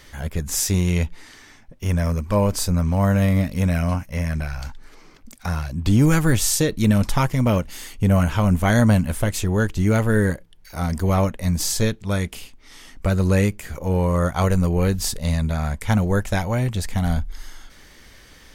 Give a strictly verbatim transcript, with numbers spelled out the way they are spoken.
I could see, you know, the boats in the morning, you know, and uh, uh, do you ever sit, you know, talking about, you know, how environment affects your work, do you ever uh, go out and sit, like, by the lake or out in the woods and uh, kind of work that way, just kind of